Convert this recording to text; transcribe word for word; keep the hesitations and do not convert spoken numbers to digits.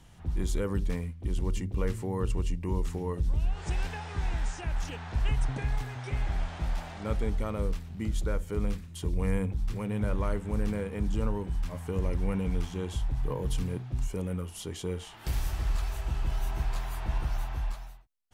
It's everything. It's what you play for. It's what you do it for. Nothing kind of beats that feeling to win. Winning at life, winning at, in general. I feel like winning is just the ultimate feeling of success.